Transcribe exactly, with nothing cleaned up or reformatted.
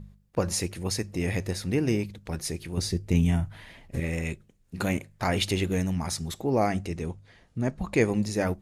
Pode ser que você tenha retenção de líquido, pode ser que você tenha, é, ganhe, tá, esteja ganhando massa muscular, entendeu? Não é porque, vamos dizer, ah,